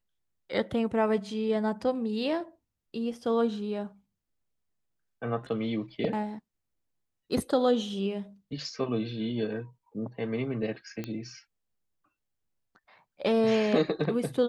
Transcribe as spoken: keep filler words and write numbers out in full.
Eu tenho prova de anatomia e histologia. Anatomia e o quê? É, histologia. Histologia? Não tenho a mínima ideia do que seja isso. É, o estudo